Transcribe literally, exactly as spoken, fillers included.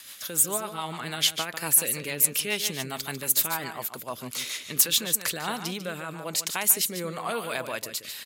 Tresorraum einer Sparkasse in Gelsenkirchen in Nordrhein-Westfalen aufgebrochen. Inzwischen ist klar, Diebe haben rund dreißig Millionen Euro erbeutet.